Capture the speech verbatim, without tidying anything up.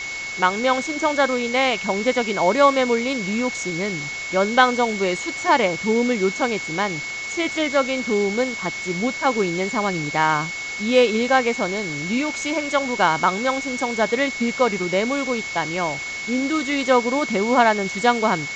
망명 신청자로 인해 경제적인 어려움에 몰린 뉴욕시는 연방정부에 수차례 도움을 요청했지만 실질적인 도움은 받지 못하고 있는 상황입니다. 이에 일각에서는 뉴욕시 행정부가 망명 신청자들을 길거리로 내몰고 있다며 인도주의적으로 대우하라는 주장과 함께